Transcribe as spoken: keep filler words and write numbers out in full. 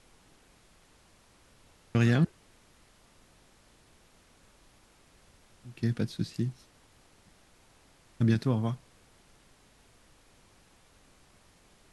Rien? Ok, pas de souci. À bientôt, au revoir.